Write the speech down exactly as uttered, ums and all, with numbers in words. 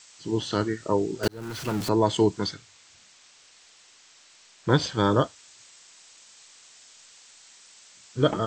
تبص عليه، او الاذان مثلا بيطلع صوت مثلا، بس فلا لا